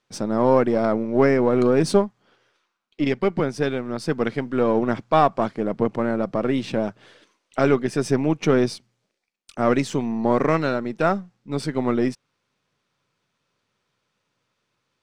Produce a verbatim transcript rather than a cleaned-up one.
zanahoria, un huevo, algo de eso. Y después pueden ser, no sé, por ejemplo, unas papas que la puedes poner a la parrilla. Algo que se hace mucho es abrís un morrón a la mitad, no sé cómo le dicen.